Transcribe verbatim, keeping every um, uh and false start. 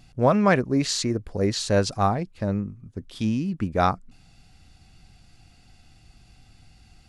One might at least see the place says I. Can the key be got?